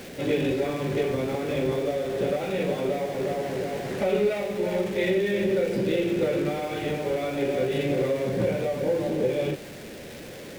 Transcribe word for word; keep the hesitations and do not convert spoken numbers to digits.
ये निजाम के बनाने वाला चलाने वाला अल्लाह को एक तस्लीम करना ये कुरान करीम का पहला मौजू है।